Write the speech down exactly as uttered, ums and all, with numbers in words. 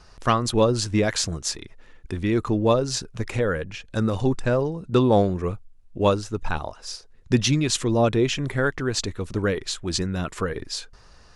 France was the excellency, the vehicle was the carriage, and the Hôtel de Londres was the palace. The genius for laudation characteristic of the race was in that phrase.